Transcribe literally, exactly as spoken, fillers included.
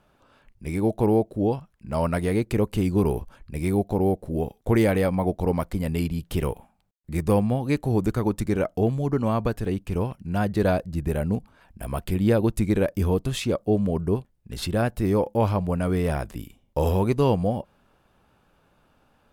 nĩ gĩgũkorwo kuo, na ona gĩa gĩkĩro kĩa igũrũ nĩ gĩgũkorwo kuo kũrĩ arĩa magũkorwo makinyanĩirie ikĩro. Gĩthomo gĩkũhũthĩka gũtigĩrĩra o mũndũ nĩ wambatĩra ikĩro na njĩra njithĩranu, na makĩria gũtigĩrĩra ihoto cia o mũndũ nĩ ciratĩĩo o hamwe na wĩyathi. Oho gĩthomo